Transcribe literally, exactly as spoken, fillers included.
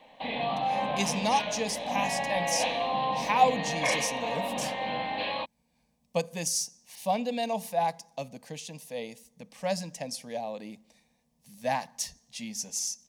is not just past tense how Jesus lived, but this fundamental fact of the Christian faith, the present tense reality, that Jesus